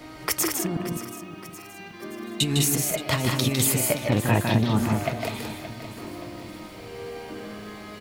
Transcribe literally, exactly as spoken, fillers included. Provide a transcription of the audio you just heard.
重性、耐久性、それから機能性。